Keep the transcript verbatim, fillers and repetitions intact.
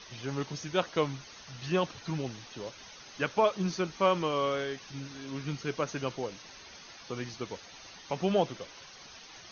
je me considère comme bien pour tout le monde, tu vois. Y a pas une seule femme euh, qui, où je ne serais pas assez bien pour elle. Ça n'existe pas. Enfin pour moi en tout cas.